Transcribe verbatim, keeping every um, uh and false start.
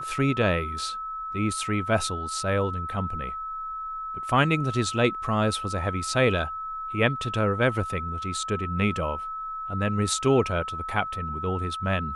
three days these three vessels sailed in company, but finding that his late prize was a heavy sailer, he emptied her of everything that he stood in need of, and then restored her to the captain with all his men.